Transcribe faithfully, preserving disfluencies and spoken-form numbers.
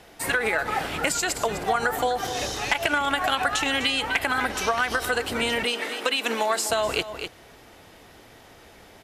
that are here. It's just a wonderful economic opportunity, economic driver for the community, but even more so, it, it